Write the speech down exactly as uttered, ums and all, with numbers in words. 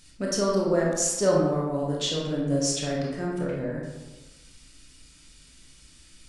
Matilda wept still more while the children thus tried to comfort her.